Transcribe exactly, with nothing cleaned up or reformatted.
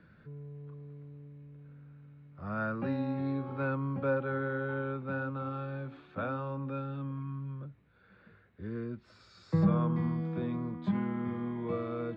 I leave them better than I found them. It's something to